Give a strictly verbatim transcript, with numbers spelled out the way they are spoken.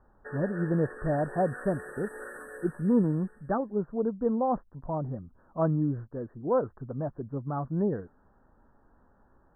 Yet, even if Tad had sensed this, its meaning doubtless would have been lost upon him, unused as he was to the methods of mountaineers.